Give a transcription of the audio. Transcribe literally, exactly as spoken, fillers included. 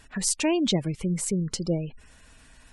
How strange everything seemed today.